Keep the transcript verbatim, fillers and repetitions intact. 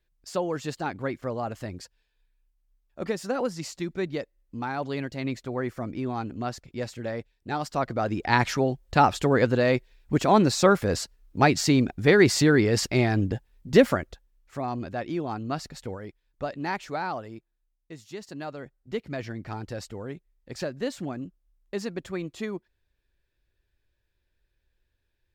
Solar's just not great for a lot of things. Okay, so that was the stupid yet mildly entertaining story from Elon Musk yesterday. Now let's talk about the actual top story of the day, which on the surface might seem very serious and different from that Elon Musk story, but in actuality is just another dick measuring contest story, except this one isn't between two